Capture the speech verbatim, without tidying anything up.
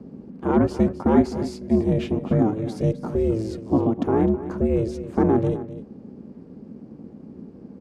How to say crisis in Haitian Creole? You say please one more time. Please, finally.